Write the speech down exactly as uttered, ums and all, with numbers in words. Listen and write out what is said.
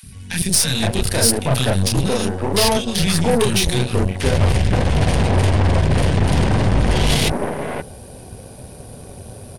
Официальный подкаст онлайн журнала школа жизни точка ру.